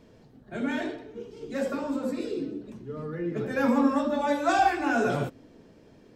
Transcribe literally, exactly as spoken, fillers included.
Amén. Ya estamos así. El teléfono no te va a ayudar en nada.